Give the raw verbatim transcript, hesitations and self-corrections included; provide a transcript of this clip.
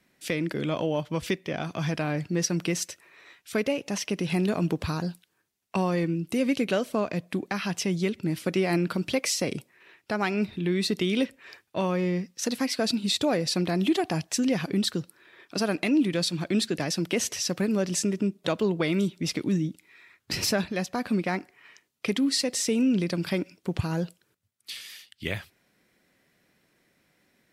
fangirler over, hvor fedt det er at have dig med som gæst. For i dag, der skal det handle om Bhopal. Og øhm, det er jeg virkelig glad for, at du er her til at hjælpe med, for det er en kompleks sag. Der er mange løse dele, og øh, så er det faktisk også en historie, som der er en lytter, der tidligere har ønsket. Og så er der en anden lytter, som har ønsket dig som gæst, så på den måde er det sådan lidt en double whammy, vi skal ud i. Så lad os bare komme i gang. Kan du sætte scenen lidt omkring Bhopal? Ja.